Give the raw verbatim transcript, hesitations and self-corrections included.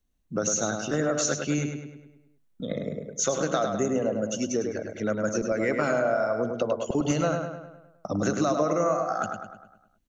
بس هتلاقي نفسك ايه، يعني ساقط على الدنيا لما تيجي ترجع. لكن لما تبقى جايبها وانت مطحون هنا، اما تطلع بره